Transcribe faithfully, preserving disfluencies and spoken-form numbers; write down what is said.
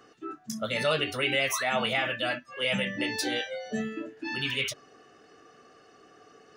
Okay, it's only been three minutes now. We haven't done. We haven't been to. We need to get to.